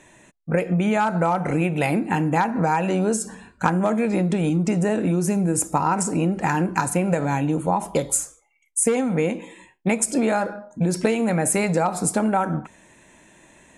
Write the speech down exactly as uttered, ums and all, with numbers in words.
br.readline, and that value is converted into integer using this parse int and assign the value of x. Same way, next we are displaying the message of system dot